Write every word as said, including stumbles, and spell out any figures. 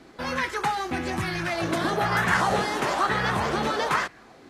What you want, what you really, really want. I wanna, I wanna, I wanna, I wanna.